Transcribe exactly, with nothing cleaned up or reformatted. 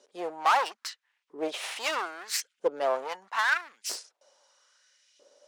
you might refuse the million pounds.